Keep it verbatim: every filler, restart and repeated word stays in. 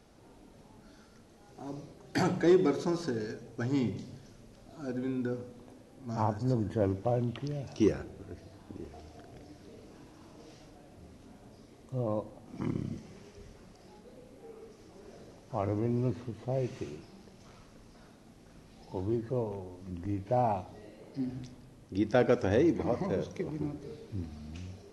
अब कई वर्षों से वहीं अरविंद आपने जलपान किया किया तो अरविंद सोसाइटी वो भी तो गीता गीता का तो है ही बहुत है उसके बिना तो